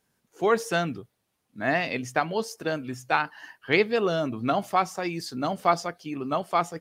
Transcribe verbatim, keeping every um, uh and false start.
forçando, né? Ele está mostrando, ele está revelando, não faça isso, não faça aquilo, não faça